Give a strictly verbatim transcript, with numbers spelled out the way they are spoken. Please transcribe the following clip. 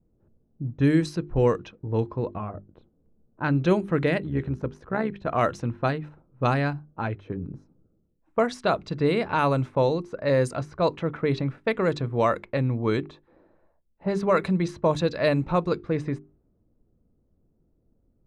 Do support local art. And don't forget you can subscribe to Arts in Fife via iTunes. First up today, Alan Faulds is a sculptor creating figurative work in wood. His work can be spotted in public places